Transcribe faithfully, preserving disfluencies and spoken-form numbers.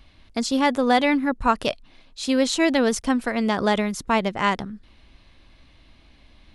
and she had the letter in her pocket. She was sure there was comfort in that letter in spite of Adam.